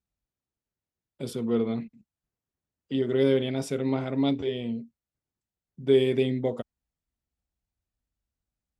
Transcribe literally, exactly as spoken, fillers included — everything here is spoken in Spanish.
Eso es verdad. Y yo creo que deberían hacer más armas de, de, de invocación.